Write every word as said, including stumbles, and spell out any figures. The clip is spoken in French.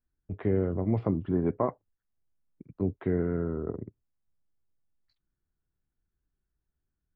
Donc, euh, bah, moi, ça me plaisait pas. Donc, euh,